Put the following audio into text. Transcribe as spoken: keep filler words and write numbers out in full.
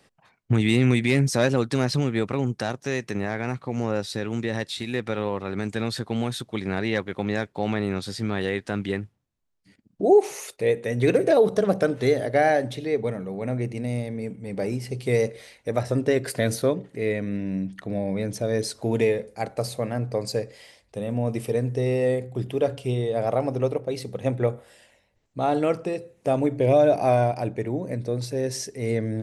Muy bien, muy bien. Sabes, la última vez se me olvidó preguntarte, tenía ganas como de hacer un viaje a Chile, pero realmente no sé cómo es su culinaria o qué comida comen y no sé si me vaya a ir tan bien. Uf, te- te- yo creo que te va a gustar bastante. ¿Eh? Acá en Chile, bueno, lo bueno que tiene mi, mi país es que es bastante extenso. Em, como bien sabes, cubre harta zona, entonces tenemos diferentes culturas que agarramos de los otros países. Por ejemplo, más al norte está muy pegado a- al Perú, entonces em,